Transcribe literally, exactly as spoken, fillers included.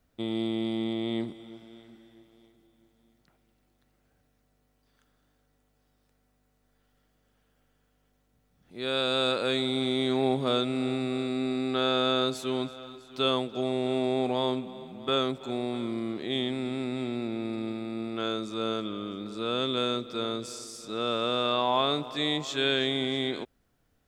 يا أيها الناس اتقوا ربكم إن زلزلة الساعة شيء